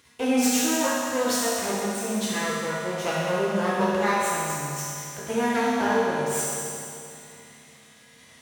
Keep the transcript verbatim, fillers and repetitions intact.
It is true, of course, that pregnancy and childbirth are generally normal processes, but they are not always.